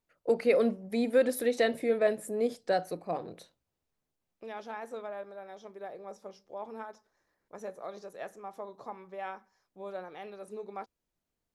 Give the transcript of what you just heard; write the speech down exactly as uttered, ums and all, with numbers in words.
Okay, und wie würdest du dich denn fühlen, wenn es nicht dazu kommt? Ja, scheiße, weil er mir dann ja schon wieder irgendwas versprochen hat, was jetzt auch nicht das erste Mal vorgekommen wäre, wo dann am Ende das nur gemacht